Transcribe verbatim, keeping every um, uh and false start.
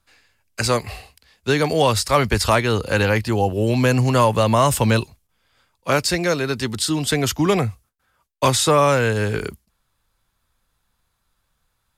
Altså, jeg ved ikke om ordet stram i betrækket er det rigtige ord at bruge, men hun har jo været meget formel. Og jeg tænker lidt, at det betyder, hun tænker skuldrene. Og så... Øh,